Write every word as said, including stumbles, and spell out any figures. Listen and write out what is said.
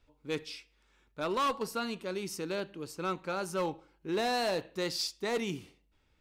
veći. Pa je Allah poslanik alejhi selatu vesselam kazao: la tešteri,